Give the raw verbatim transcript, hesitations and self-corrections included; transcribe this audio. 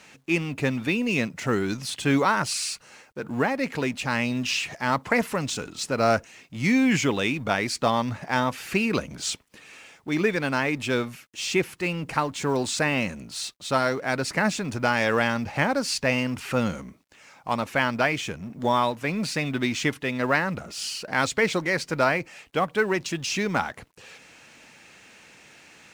inconvenient truths to us that radically change our preferences that are usually based on our feelings. We live in an age of shifting cultural sands, so our discussion today around how to stand firm on a foundation while things seem to be shifting around us. Our special guest today, Doctor Richard Schumack.